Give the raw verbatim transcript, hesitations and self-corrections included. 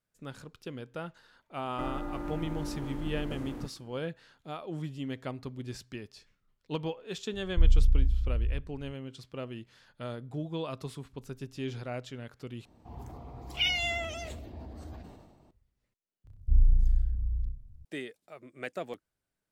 na chrbte meta a, a pomimo si vyvíjajme my to svoje a uvidíme, kam to bude spieť. Lebo ešte nevieme, čo spraví Apple, nevieme, čo spraví uh, Google a to sú v podstate tiež hráči, na ktorých... Ty, uh, Meta